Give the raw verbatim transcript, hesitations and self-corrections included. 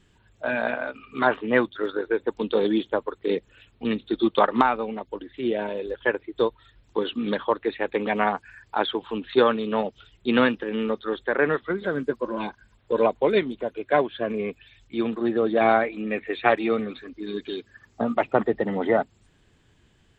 eh, más neutros desde este punto de vista, porque un instituto armado, una policía, el ejército, pues mejor que se atengan a, a su función y no y no entren en otros terrenos, precisamente por la por la polémica que causan y, y un ruido ya innecesario, en el sentido de que bastante tenemos ya.